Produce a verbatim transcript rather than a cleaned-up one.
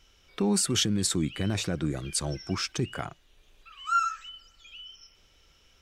Tu słyszymy Sójkę naśladującą Puszczyka.